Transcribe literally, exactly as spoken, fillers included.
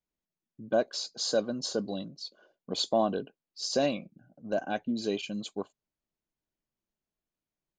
Beck's seven siblings responded, saying the accusations were